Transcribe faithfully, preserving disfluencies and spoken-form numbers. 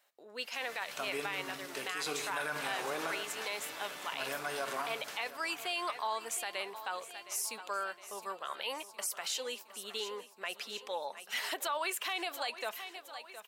we kind of got hit by another Mack truck of craziness of life. And everything all of a sudden felt super overwhelming, especially feeding my people. That's always kind of like the